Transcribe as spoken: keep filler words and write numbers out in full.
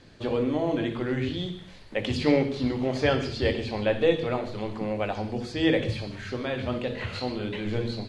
L'environnement, de l'écologie, la question qui nous concerne, c'est aussi la question de la dette. Voilà, on se demande comment on va la rembourser, la question du chômage, vingt-quatre pour cent de, de jeunes sont